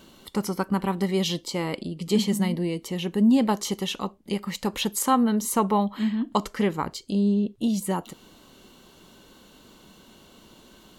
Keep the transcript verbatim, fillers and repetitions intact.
w to, co tak naprawdę wierzycie i gdzie mhm. się znajdujecie, żeby nie bać się też od, jakoś to przed samym sobą mhm. odkrywać i iść za tym.